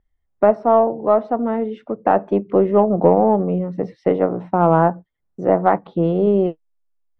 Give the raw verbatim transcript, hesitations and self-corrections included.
O pessoal gosta mais de escutar, tipo, João Gomes, não sei se você já ouviu falar, Zé Vaqueiro.